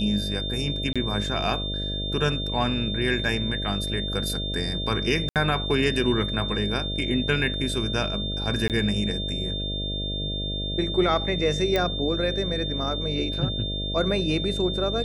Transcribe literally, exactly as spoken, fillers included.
या कहीं की भी भाषा आप तुरंत ऑन रियल टाइम में ट्रांसलेट कर सकते हैं। पर एक ध्यान आपको ये जरूर रखना पड़ेगा कि इंटरनेट की सुविधा अब हर जगह नहीं रहती है। बिल्कुल, आपने जैसे ही आप बोल रहे थे मेरे दिमाग में यही था और मैं ये भी सोच रहा था